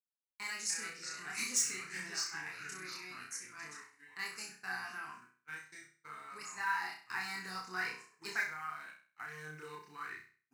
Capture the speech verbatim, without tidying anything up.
And I just couldn't do it. I just couldn't give it up. I enjoy doing it too much. And I think that um, with that, I end up like, if I, I end up like,